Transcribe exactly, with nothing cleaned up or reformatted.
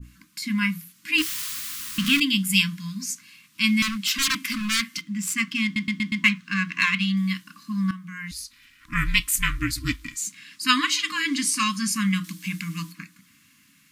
to my pre beginning examples, and then try to connect the second type of adding whole numbers or mixed numbers with this. So I want you to go ahead and just solve this on notebook paper real quick.